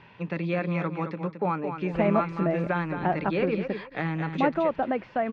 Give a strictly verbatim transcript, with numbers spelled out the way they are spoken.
Інтер'єрні роботи виконує, який займався дизайном інтер'єрів на початку.